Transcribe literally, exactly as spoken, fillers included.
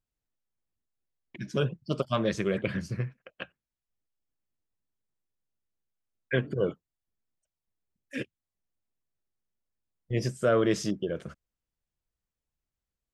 それ、ちょっと勘弁してくれって感じで。えっと、演出は嬉しいけどと。